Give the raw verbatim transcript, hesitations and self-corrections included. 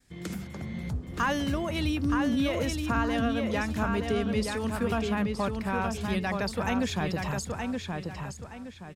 Hallo ihr Lieben, Hallo, hier ihr ist Lieben. Fahrlehrerin hier Bianca mit dem Mission Führerschein Podcast. Vielen Dank, dass du eingeschaltet hast.